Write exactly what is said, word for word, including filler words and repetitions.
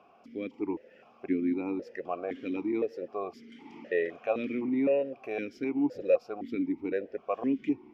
cuatro prioridades que maneja la diosa. Entonces, en cada reunión que hacemos, la hacemos en diferente parroquia.